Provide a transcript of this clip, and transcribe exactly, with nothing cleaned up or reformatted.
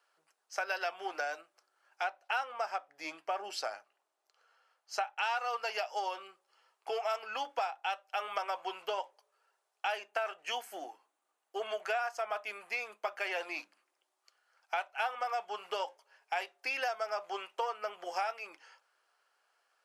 sa lalamunan at ang mahapding parusa. Sa araw na yaon, kung ang lupa at ang mga bundok ay tarjufu, umuga sa matinding pagkayanig, at ang mga bundok ay tila mga bunton ng buhanging